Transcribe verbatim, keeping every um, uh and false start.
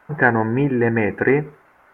Mancano mille metri